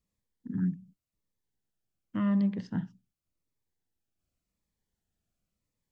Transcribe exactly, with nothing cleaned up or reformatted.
Hı. Aa, ne güzel.